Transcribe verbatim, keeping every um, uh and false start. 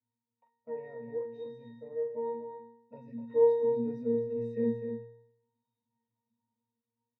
I have watched the caravan as it crossed the desert, he said.